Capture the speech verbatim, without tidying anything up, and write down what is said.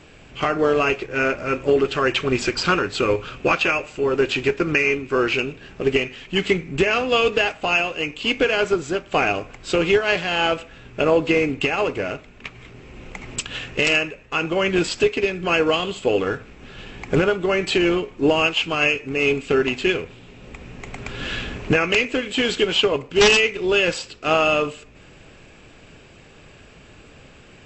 hardware like uh, an old Atari twenty-six hundred. So watch out for that you get the main version of the game. You can download that file and keep it as a zip file. So here I have an old game, Galaga, and I'm going to stick it in my ROMs folder, and then I'm going to launch my main thirty-two. Now main thirty-two is going to show a big list of